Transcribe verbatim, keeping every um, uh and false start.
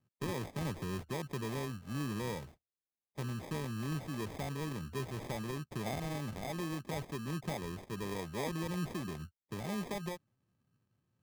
All senators go to the way you live. From ensuring easy assembly and disassembly to honoring highly requested new colors for their award-winning seating to any subject